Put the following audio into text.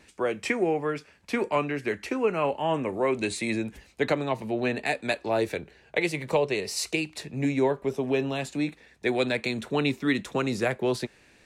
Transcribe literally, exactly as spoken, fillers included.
spread, two overs, two unders. They're two and oh on the road this season. They're coming off of a win at MetLife, and I guess you could call it they escaped New York with a win last week. They won that game twenty-three to twenty. Zach Wilson